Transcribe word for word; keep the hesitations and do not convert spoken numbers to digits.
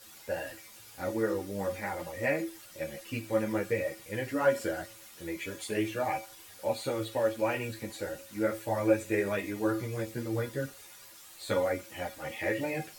bed. I wear a warm hat on my head, and I keep one in my bag, in a dry sack, to make sure it stays dry. Also, as far as lighting is concerned, you have far less daylight you're working with in the winter, so I have my headlamp